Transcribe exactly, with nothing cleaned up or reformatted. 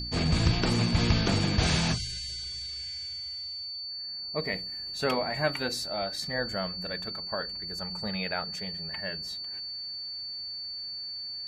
Okay, so I have this uh, snare drum that I took apart because I'm cleaning it out and changing the heads.